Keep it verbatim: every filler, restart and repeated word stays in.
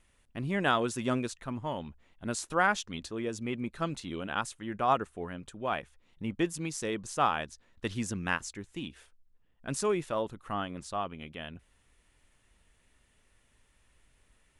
And here now is the youngest come home, and has thrashed me till he has made me come to you and ask for your daughter for him to wife, and he bids me say, besides, that he's a master thief. And so he fell to crying and sobbing again.